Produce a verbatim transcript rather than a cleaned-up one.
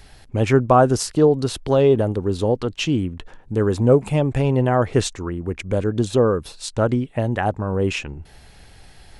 Measured by the skill displayed and the result achieved, there is no campaign in our history which better deserves study and admiration.